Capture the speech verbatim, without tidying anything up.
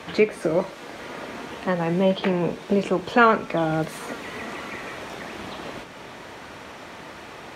jigsaw, and I'm making little plant guards.